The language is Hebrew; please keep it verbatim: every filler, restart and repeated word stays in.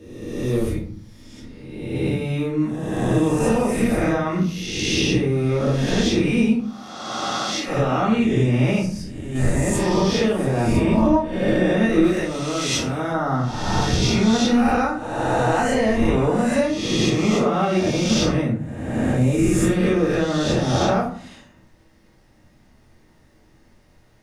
יופי. רופי גם שהיא שגרם לי באמת להיכנס לכושר ולהבין פה באמת היו את האמונות ראשונה שישים מה שנקרא ואז היה לי ביום הזה שמישהו אמר לי אני הייתי שמן אני הייתי עשרים קילו יותר ממה שאני עכשיו